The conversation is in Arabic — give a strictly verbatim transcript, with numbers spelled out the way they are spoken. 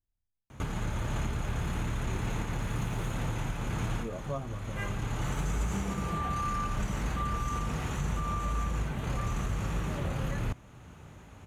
ايوه فاهمك.